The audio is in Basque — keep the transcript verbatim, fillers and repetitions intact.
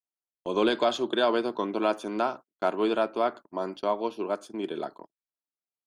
Odoleko azukrea hobeto kontrolatzen da karbohidratoak mantsoago xurgatzen direlako.